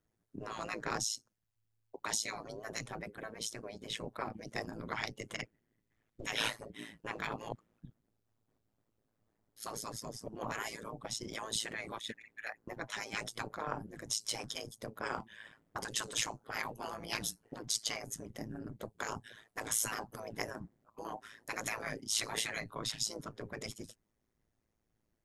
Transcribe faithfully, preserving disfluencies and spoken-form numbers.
のなんかしお菓子をみんなで食べ比べしてもいいでしょうかみたいなのが入ってて、で、なんかもう、そうそうそうそう、もうあらゆるお菓子よん種類、ご種類ぐらい。なんかたい焼きとか、なんかちっちゃいケーキとか、あとちょっとしょっぱいお好み焼きのちっちゃいやつみたいなのとか、なんかスナップみたいなのも、なんか全部よん、ご種類こう写真撮って送ってきて